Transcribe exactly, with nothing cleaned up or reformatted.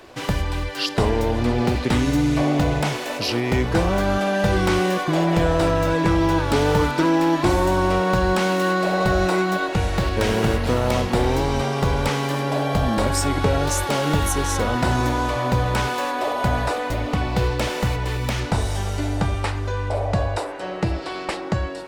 Что внутри сжигает меня любовь другой. Эта боль навсегда останется со мной.